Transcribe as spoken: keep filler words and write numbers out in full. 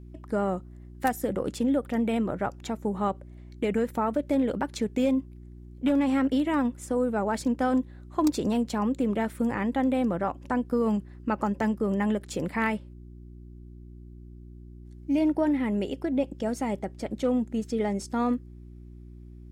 năm G và sửa đổi chiến lược răn đe mở rộng cho phù hợp để đối phó với tên lửa Bắc Triều Tiên. Điều này hàm ý rằng Seoul và Washington không chỉ nhanh chóng tìm ra phương án răn đe mở rộng tăng cường mà còn tăng cường năng lực triển khai. Liên quân Hàn Mỹ quyết định kéo dài tập trận chung Vigilant Storm.